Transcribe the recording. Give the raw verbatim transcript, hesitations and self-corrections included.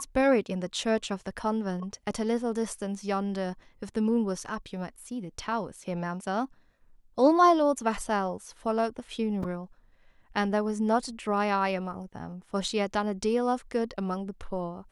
It's buried in the church of the convent, at a little distance yonder. If the moon was up, you might see the towers here, mamselle. All my lord's vassals followed the funeral, and there was not a dry eye among them, for she had done a deal of good among the poor.